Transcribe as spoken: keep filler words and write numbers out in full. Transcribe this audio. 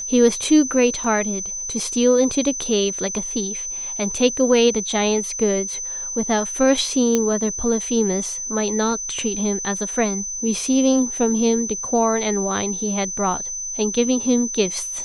He was too great-hearted to steal into the cave like a thief and take away the giant's goods without first seeing whether Polyphemus might not treat him as a friend, receiving from him the corn and wine he had brought, and giving him gifts